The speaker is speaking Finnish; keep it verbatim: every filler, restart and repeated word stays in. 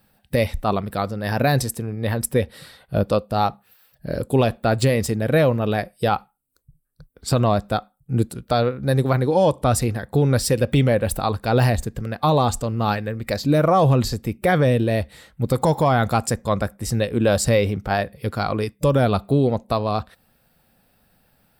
tehtaalla, mikä on sellainen ihan ränsistynyt, niin hän sitten äh, tota, kuljettaa Jane sinne reunalle ja sanoo, että nyt, tai ne niin kuin vähän niin kuin oottaa siinä, kunnes sieltä pimeydestä alkaa lähestyä tämmöinen alaston nainen, mikä silleen rauhallisesti kävelee, mutta koko ajan katsekontakti sinne ylös heihin päin, joka oli todella kuumottavaa.